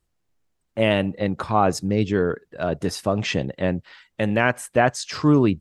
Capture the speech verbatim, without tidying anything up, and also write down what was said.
and and cause major uh, dysfunction. And and that's that's truly